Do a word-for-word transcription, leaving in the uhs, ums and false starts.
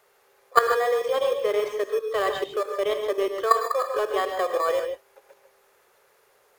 Quando la lesione interessa tutta la circonferenza del tronco, la pianta muore.